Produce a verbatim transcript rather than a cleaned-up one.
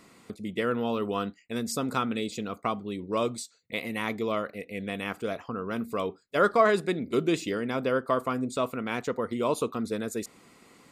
to be Darren Waller one, and then some combination of probably Ruggs and, and Aguilar, and, and then after that, Hunter Renfrow. Derek Carr has been good this year, and now Derek Carr finds himself in a matchup where he also comes in as a